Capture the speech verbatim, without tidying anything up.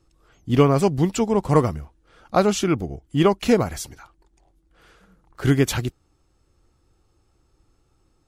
일어나서 문 쪽으로 걸어가며 아저씨를 보고 이렇게 말했습니다. 그러게 자기